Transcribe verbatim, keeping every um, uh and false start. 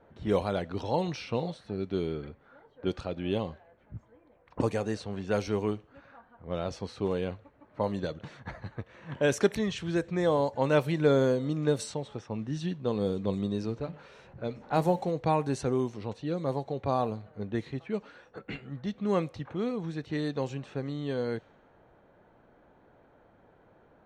qui aura la grande chance de, de traduire. Regardez son visage heureux, voilà, son sourire, formidable. euh, Scott Lynch, vous êtes né en, en avril euh, mille neuf cent soixante-dix-huit dans le, dans le Minnesota. Euh, avant qu'on parle des salauds gentilshommes, avant qu'on parle d'écriture, dites-nous un petit peu, vous étiez dans une famille... Euh,